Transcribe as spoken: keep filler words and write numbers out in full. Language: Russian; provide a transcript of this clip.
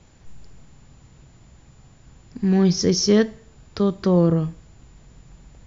мой сосед тоторо